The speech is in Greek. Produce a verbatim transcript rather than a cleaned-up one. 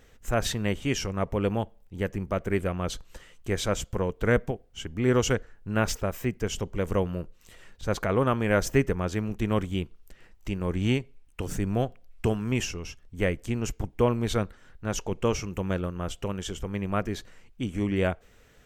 Θα συνεχίσω να πολεμώ για την πατρίδα μας και σας προτρέπω, συμπλήρωσε, να σταθείτε στο πλευρό μου. Σας καλώ να μοιραστείτε μαζί μου την οργή. Την οργή, το θυμό, το μίσος για εκείνους που τόλμησαν να σκοτώσουν το μέλλον μας, τόνισε στο μήνυμά της η Γιούλια